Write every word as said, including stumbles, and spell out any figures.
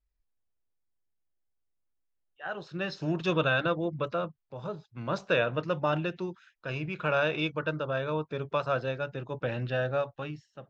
यार उसने सूट जो बनाया ना वो बता, बहुत मस्त है यार। मतलब मान ले तू कहीं भी खड़ा है, एक बटन दबाएगा वो तेरे पास आ जाएगा, तेरे को पहन जाएगा भाई, सब